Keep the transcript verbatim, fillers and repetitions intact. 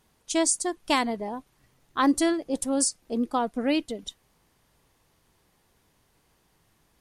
Chester, Canada, until it was incorporated.